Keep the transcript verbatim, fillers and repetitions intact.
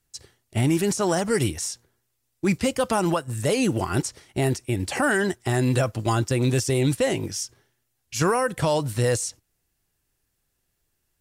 and even celebrities. We pick up on what they want and, in turn, end up wanting the same things. Girard called this